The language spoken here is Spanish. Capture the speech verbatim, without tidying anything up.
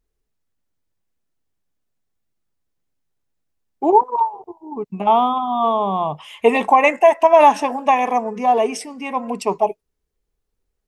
¡Uh! No. En el cuarenta estaba la Segunda Guerra Mundial, ahí se hundieron muchos barcos.